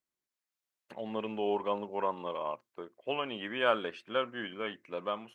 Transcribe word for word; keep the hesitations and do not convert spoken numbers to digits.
Onların da organlık oranları arttı. Koloni gibi yerleştiler, büyüdüler, gittiler. Ben bu